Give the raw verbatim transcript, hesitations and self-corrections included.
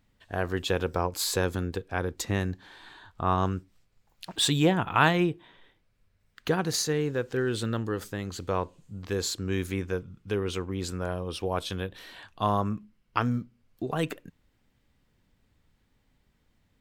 average at about seven out of ten. Um, so yeah, I gotta say that there's a number of things about this movie that there was a reason that I was watching it. Um, I'm like